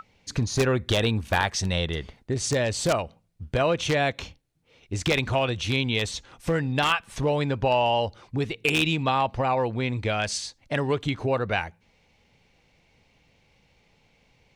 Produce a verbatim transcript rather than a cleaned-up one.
consider getting vaccinated. This says, so Belichick is getting called a genius for not throwing the ball with eighty mile per hour wind gusts and a rookie quarterback.